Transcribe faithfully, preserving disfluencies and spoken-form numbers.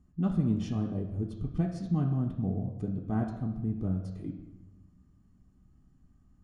Nothing in shy neighbourhoods perplexes my mind more than the bad company birds keep.